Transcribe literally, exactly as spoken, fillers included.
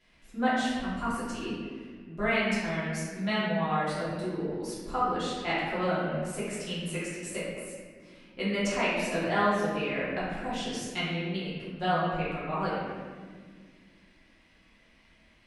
Much pomposity. Brantome's Memoirs of Duels, published at Cologne, sixteen sixty-six. In the types of Elzevir, a precious and unique vellum paper volume.